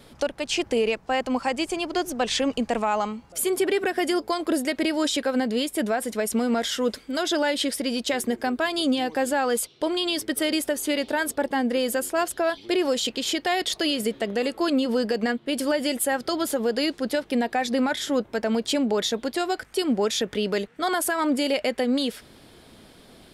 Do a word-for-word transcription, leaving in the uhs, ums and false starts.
только четыре, поэтому ходить они будут с большим интервалом. В сентябре проходил конкурс для перевозчиков на двести двадцать восьмой маршрут, но желающих среди частных компаний не оказалось. По мнению специалиста в сфере транспорта Андрея Заславского, перевозчики считают, что ездить так далеко невыгодно, ведь владельцы автобусов выдают путевки на каждый маршрут, потому чем больше путевок, тем больше прибыль. Но на самом деле это миф.